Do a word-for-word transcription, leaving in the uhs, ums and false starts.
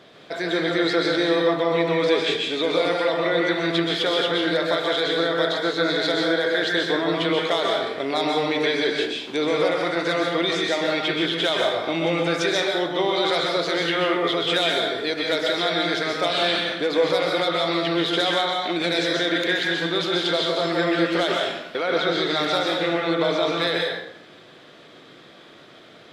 Attenzione, tiro stasera, papà, numărul zece. Dezvoltarea colaborării între municipalitatea și mediul de afaceri și asigurarea capacității necesare de creștere economice locale în anul două mii treizeci. Dezvoltarea potențialului turistic al municipiului Suceava. Îmbunătățirea cu douăzeci la sută serviciilor sociale, educaționale și de sănătate. Dezvoltarea durabilă a municipiului Suceava în vederea asigurării creșterii cu doisprezece la sută a nivelului de trai. El are resurse de finanțare, în primul rând, bazat pe